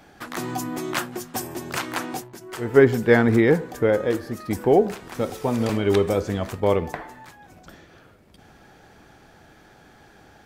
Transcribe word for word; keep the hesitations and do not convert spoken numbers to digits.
Reversion down here to our eight sixty-four, so that's one millimeter we're buzzing off the bottom.